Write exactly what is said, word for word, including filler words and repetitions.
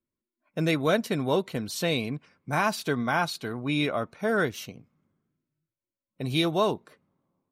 And they went and woke him, saying, Master, Master, we are perishing. And he awoke,